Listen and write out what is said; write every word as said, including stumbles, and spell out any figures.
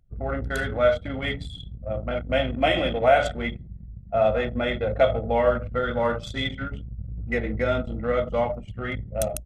reporting period, the last two weeks, uh, main, mainly the last week, uh, they've made a couple large, very large seizures, getting guns and drugs off the street. Uh,